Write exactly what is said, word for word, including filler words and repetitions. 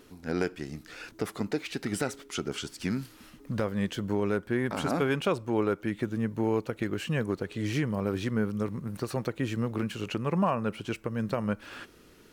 lepiej. To w kontekście tych zasp przede wszystkim. Dawniej czy było lepiej? Aha. Przez pewien czas było lepiej, kiedy nie było takiego śniegu, takich zim, ale zimy to są takie zimy w gruncie rzeczy normalne. Przecież pamiętamy